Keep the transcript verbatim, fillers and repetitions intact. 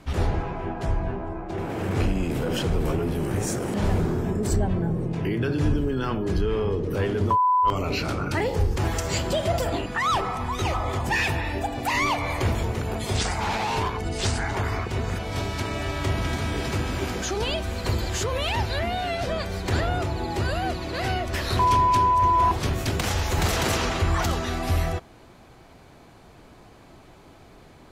কি ব্যবসা তো ভালোই জমাইছে। বুঝলাম না। এটা যদি তুমি না বুঝো তাইলে তো আমার আশা না। আরে কি করছো? সুমি সুমি